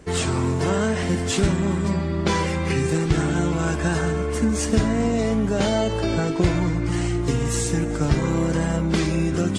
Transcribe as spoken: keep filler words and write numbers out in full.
좋아했죠. 그대 나와 같은 생각하고 있을 거라 믿었죠.